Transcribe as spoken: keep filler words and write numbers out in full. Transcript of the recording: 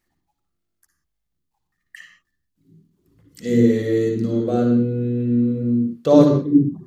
E novantotto.